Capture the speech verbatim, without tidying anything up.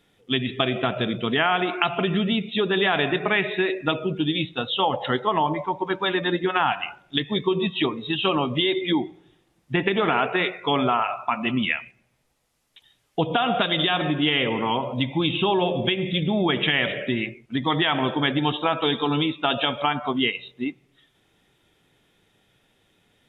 le disparità territoriali, a pregiudizio delle aree depresse dal punto di vista socio-economico come quelle meridionali, le cui condizioni si sono vie più deteriorate con la pandemia. ottanta miliardi di euro, di cui solo ventidue certi, ricordiamolo come ha dimostrato l'economista Gianfranco Viesti,